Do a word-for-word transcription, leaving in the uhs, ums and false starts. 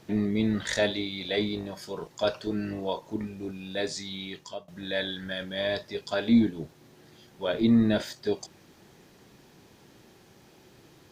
من خليلين فرقة وكل الذي قبل الممات قليل وإن افتقار